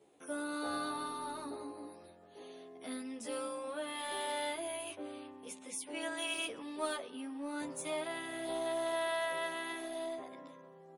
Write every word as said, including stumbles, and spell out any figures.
Gone and away. Is this really what you wanted?